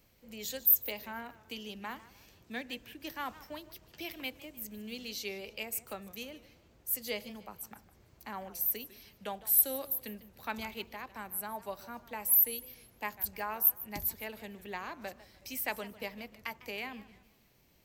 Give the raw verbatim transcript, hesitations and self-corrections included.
déjà différents éléments, mais un des plus grands points qui permettait de diminuer les G E S comme ville, c'est de gérer nos bâtiments. Hein, on le sait. Donc ça, c'est une première étape en disant on va remplacer par du gaz naturel renouvelable, puis ça va nous permettre à terme